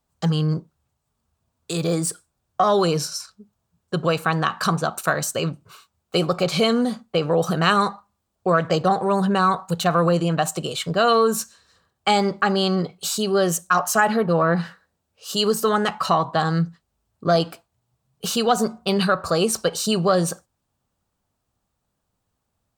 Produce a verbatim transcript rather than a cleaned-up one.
I mean, it is always the boyfriend that comes up first. They they look at him, they rule him out, or they don't rule him out, whichever way the investigation goes. And I mean, he was outside her door. He was the one that called them. Like, he wasn't in her place, but he was